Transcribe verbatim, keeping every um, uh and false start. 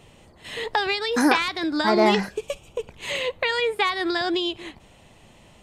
A really sad and lonely... really sad and lonely